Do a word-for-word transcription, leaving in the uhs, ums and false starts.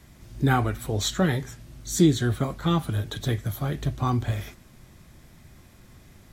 Now at full strength, Caesar felt confident to take the fight to Pompey.